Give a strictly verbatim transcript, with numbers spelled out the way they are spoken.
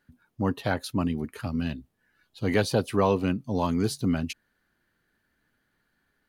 more tax money would come in. So I guess that's relevant along this dimension.